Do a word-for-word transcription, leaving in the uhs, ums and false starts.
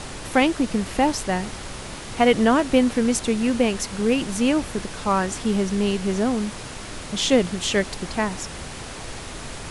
frankly confess that, had it not been for Mister Ewbank's great zeal for the cause he has made his own, I should have shirked the task.